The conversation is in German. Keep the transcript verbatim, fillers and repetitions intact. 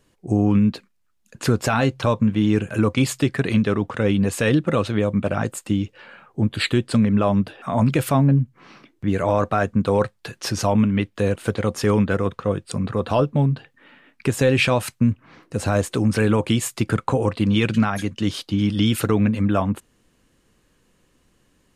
Und zurzeit haben wir Logistiker in der Ukraine selber, also wir haben bereits die Unterstützung im Land angefangen. Wir arbeiten dort zusammen mit der Föderation der Rotkreuz- und Rothalbmond-Gesellschaften. Das heißt, unsere Logistiker koordinieren eigentlich die Lieferungen im Land.